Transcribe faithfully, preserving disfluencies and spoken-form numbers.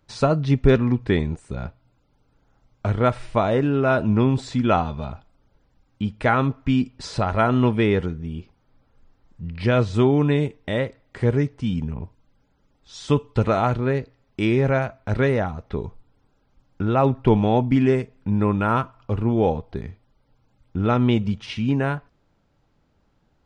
Saggi per l'utenza. Raffaella non si lava. I campi saranno verdi. Giasone è cretino. Sottrarre era reato. L'automobile non ha ruote. La medicina